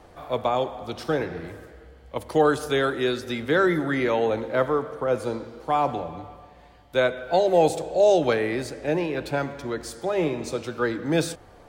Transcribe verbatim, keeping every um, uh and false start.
about the Trinity, of course, there is the very real and ever-present problem that almost always any attempt to explain such a great mystery